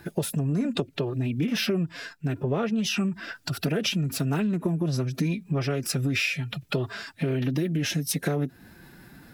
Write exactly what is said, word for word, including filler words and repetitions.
основним, тобто найбільшим, найповажнішим, то в Туреччині національний конкурс завжди вважається вище. Тобто людей більше цікавить